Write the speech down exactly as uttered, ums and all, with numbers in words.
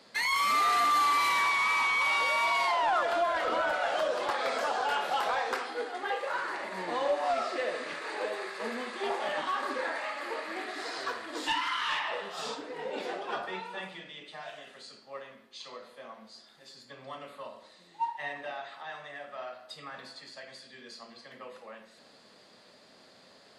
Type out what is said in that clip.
Thank you to the Academy for supporting short films. This has been wonderful. And uh, I only have uh, T minus two seconds to do this, so I'm just going to go for it.